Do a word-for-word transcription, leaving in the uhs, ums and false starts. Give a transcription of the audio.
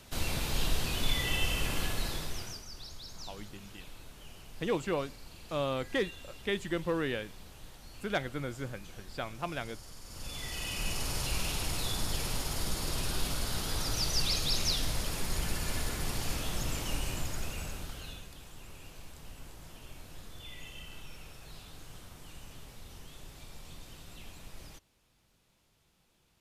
好一点点，很有趣哦。呃 ，Gage Gage 跟 Poirier 这两个真的是很很像，他们两个。